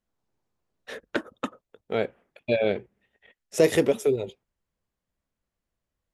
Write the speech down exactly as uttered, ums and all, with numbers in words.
Ouais. Ouais, ouais. Sacré personnage.